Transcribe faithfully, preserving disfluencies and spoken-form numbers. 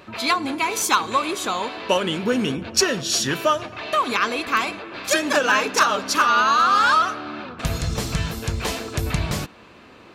只要您敢小露一手，包您威名震十方。豆芽擂台真的来找茬。